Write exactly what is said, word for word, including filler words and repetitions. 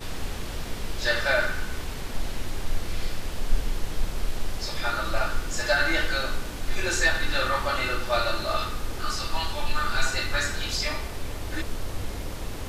J'aime frère. Subhanallah. C'est-à-dire que plus le serviteur reconnaît le droit d'Allah en se conformant à ses prescriptions,